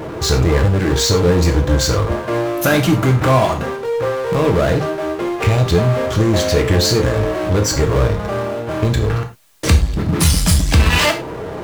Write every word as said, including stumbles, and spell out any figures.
So the emitter is so lazy to do so. Thank you, good God. Alright. Captain, please take your sit in. Let's get right into it.